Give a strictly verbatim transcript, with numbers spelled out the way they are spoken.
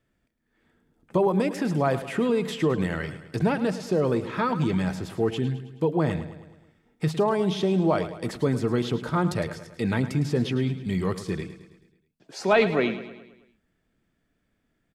But what makes his life truly extraordinary is not necessarily how he amassed his fortune, but when. Historian Shane White explains the racial context in nineteenth century New York City. Slavery